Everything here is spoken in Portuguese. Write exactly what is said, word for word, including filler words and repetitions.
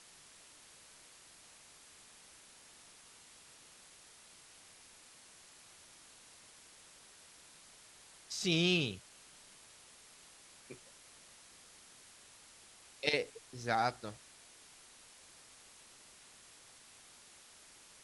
Sim, é exato.